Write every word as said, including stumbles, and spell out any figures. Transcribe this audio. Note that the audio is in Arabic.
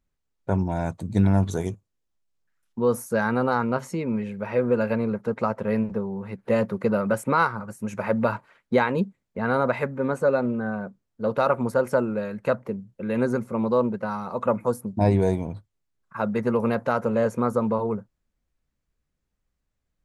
طب ما تدينا نبذة كده. بص، يعني انا عن نفسي مش بحب الاغاني اللي بتطلع ترند وهتات وكده، بسمعها بس مش بحبها. يعني يعني انا بحب مثلا، آه، لو تعرف مسلسل الكابتن اللي نزل في رمضان بتاع اكرم حسني، ايوه ايوه. حبيت الاغنيه بتاعته اللي هي اسمها زنبهولة.